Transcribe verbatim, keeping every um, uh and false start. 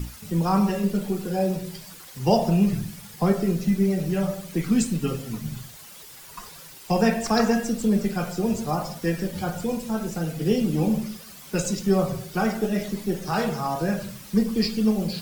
im Rahmen der interkulturellen Wochen heute in Tübingen hier begrüßen dürfen. Vorweg zwei Sätze zum Integrationsrat. Der Integrationsrat ist ein Gremium, das sich für gleichberechtigte Teilhabe, Mitbestimmung und